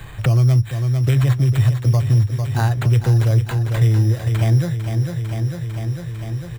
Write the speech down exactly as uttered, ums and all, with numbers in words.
Donovan, Donovan, they just need to hit the button uh, to get those out to Canada, Canada, Canada, Canada, Canada.